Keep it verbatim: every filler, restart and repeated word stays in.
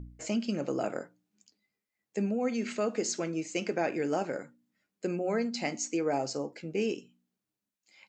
thinking of a lover. The more you focus when you think about your lover, the more intense the arousal can be.